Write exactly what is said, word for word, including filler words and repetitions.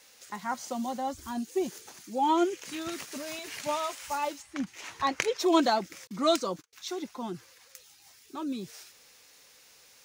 I have some others, and see, one, two, three, four, five, six, and each one that grows up, show the corn, not me.